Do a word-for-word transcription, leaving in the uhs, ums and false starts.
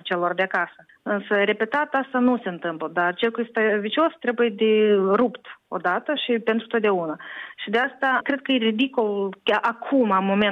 celor de acasă. Însă repetat asta nu se întâmplă, dar cercul vicios trebuie de rupt odată și pentru totdeauna. Și de asta cred că e ridicol chiar acum, în momentul